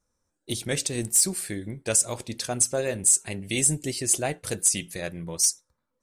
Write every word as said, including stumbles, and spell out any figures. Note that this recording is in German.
Ich möchte hinzufügen, dass auch die Transparenz ein wesentliches Leitprinzip werden muss.